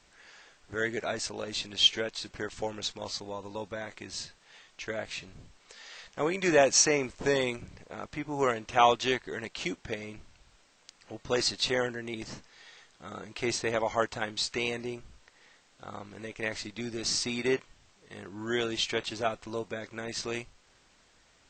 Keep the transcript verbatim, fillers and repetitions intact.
Very good isolation to stretch the piriformis muscle while the low back is traction. Now we can do that same thing. Uh, people who are antalgic or in acute pain, we'll place a chair underneath uh, in case they have a hard time standing, um, and they can actually do this seated, and it really stretches out the low back nicely.